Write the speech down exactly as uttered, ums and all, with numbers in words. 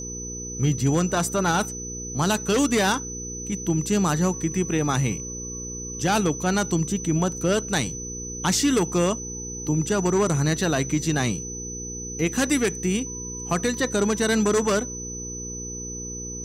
मी जिवंत असतानाच मला कळू द्या की तुमचे माझ्यावर किती प्रेम आहे. ज्या लोकांना तुमची किंमत कळत नाही अशी लोक तुमच्या बरोबर राहण्याच्या लायकीची नाही. एखादी व्यक्ती हॉटेलच्या कर्मचाऱ्यांबरोबर